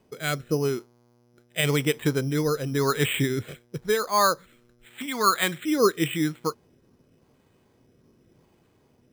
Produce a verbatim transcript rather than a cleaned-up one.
Absolute. And we get to the newer and newer issues. There are fewer and fewer issues for